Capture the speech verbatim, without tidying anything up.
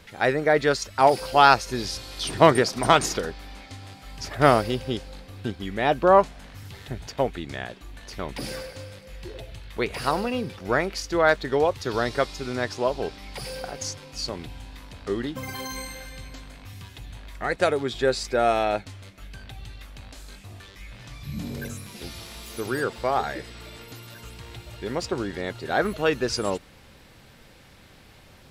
I think I just outclassed his strongest monster. So, he, he, you mad, bro? Don't be mad. Don't be mad. Wait, how many ranks do I have to go up to rank up to the next level? That's some booty. I thought it was just, uh... three or five. They must have revamped it. I haven't played this in a